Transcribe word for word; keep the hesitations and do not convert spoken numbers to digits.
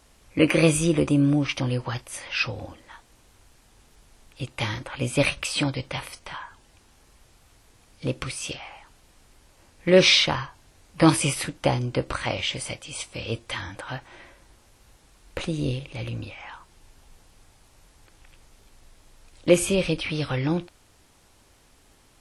le grésil des mouches dans les watts jaunes, éteindre les érections de taffetas, les poussières, le chat dans ses soutanes de prêche satisfait, éteindre, plier la lumière, laisser réduire lentement